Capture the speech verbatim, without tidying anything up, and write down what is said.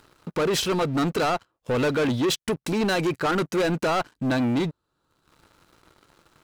ಪರಿಶ್ರಮದ ನಂತರ ಹೊಲಗಳು ಎಷ್ಟು ಕ್ಲೀನ್ ಆಗಿ ಕಾಣುತ್ತವೆ ಅಂತ ನಂಗ್ ನಿಜ